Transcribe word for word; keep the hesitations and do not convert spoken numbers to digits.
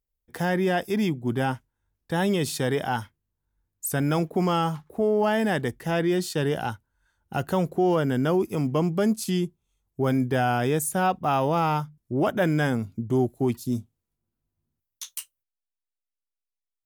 kariya iri guda ta hanyar shari'a, sannan kuma kowa yana da kariyar shari'a a kan kowane nau'in bambanci wanda ya saɓa wa waɗannan dokoki.